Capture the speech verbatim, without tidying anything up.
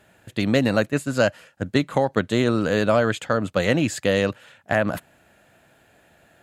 fifty million. Like, this is a, a big corporate deal in Irish terms by any scale. Um,